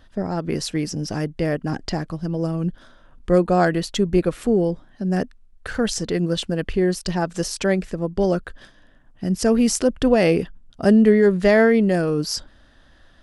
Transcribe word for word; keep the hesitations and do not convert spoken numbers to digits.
For obvious reasons, I dared not tackle him alone. Brogard is too big a fool, and that cursed Englishman appears to have the strength of a bullock, and so he slipped away, under your very nose.